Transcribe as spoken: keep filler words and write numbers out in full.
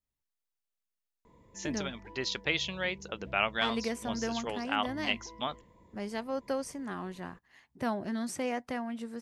Sentiment and participation rates of the battlegrounds. A ligação deu uma caída, né? Next month. Mas já voltou o sinal já. Então, eu não sei até onde você